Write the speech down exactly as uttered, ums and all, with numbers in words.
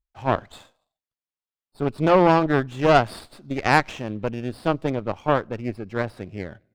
heart. So it's no longer just the action, but it is something of the heart that he is addressing here.